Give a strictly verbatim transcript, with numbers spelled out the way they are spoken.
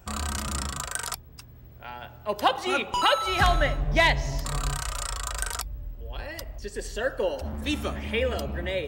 Uh, oh, P U B G! P U B G helmet! Yes! What? It's just a circle. FIFA. Halo, grenade.